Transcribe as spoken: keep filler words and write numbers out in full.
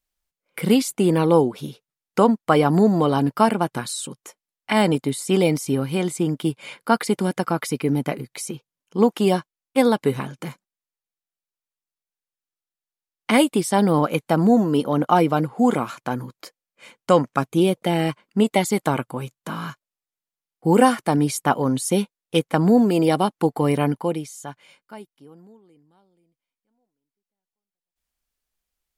Kristiina Louhi, Tomppa ja Mummolan karvatassut. Äänitys Silensio Helsinki kaksituhattakaksikymmentäyksi. Lukija Ella Pyhältö. Äiti sanoo, että mummi on aivan hurahtanut. Tomppa tietää, mitä se tarkoittaa. Hurahtamista on se, että mummin ja vappukoiran kodissa kaikki on mullin mallin.